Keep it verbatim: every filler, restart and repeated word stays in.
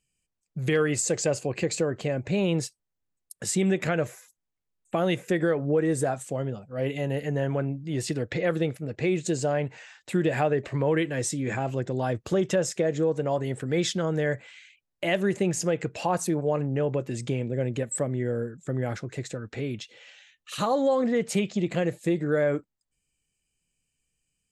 very successful Kickstarter campaigns seem to kind of finally figure out what is that formula, right? And and then when you see their everything from the page design through to how they promote it, and I see you have like the live playtest scheduled and all the information on there, everything somebody could possibly want to know about this game, they're going to get from your from your actual Kickstarter page. How long did it take you to kind of figure out